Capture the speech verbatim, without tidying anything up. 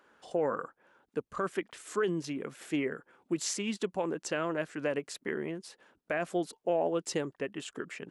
horror, the perfect frenzy of fear, which seized upon the town after that experience, baffles all attempt at description.